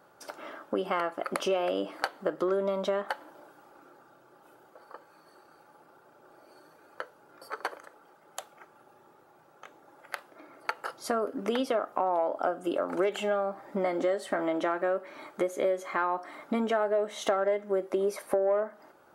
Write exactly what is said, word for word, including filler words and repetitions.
We have Jay, the Blue Ninja. So these are all of the original Ninjas from Ninjago. This is how Ninjago started, with these four